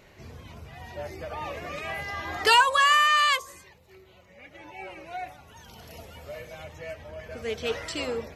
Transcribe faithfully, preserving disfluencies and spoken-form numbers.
Go West! Because they take two.